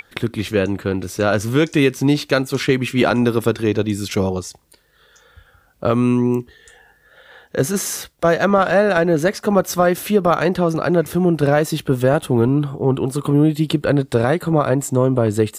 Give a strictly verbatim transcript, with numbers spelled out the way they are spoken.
glücklich werden könntest. Ja, es wirkte jetzt nicht ganz so schäbig wie andere Vertreter dieses Genres. Ähm, es ist bei M R L eine sechs Komma vierundzwanzig bei eintausendeinhundertfünfunddreißig Bewertungen und unsere Community gibt eine drei Komma neunzehn bei